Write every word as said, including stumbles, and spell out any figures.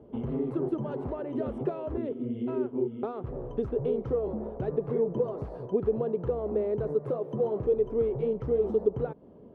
Too, too much money, just call me. Uh, uh, this the intro, like the real boss. With the money gone, man, that's a tough one. twenty-three inches of the black.